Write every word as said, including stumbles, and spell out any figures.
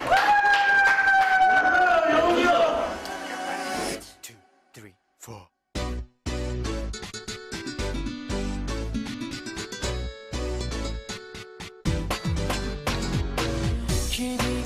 Two, three, four.